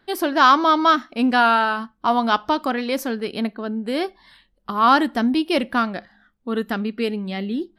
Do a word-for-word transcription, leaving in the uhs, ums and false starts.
சொல்லுது, ஆமாம் ஆமாம் எங்கள் அவங்க அப்பா குரல்லையே சொல்லுது, எனக்கு வந்து ஆறு தம்பிக்கு இருக்காங்க. ஒரு தம்பி பேர் ஞலி,